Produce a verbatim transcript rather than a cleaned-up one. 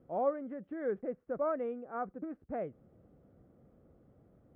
Orange juice hits the burning of the toothpaste.